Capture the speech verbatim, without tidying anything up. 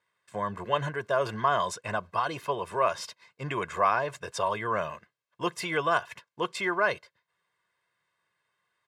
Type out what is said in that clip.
formed one hundred thousand miles and a body full of rust into a drive that's all your own. Look to your left. Look to your right.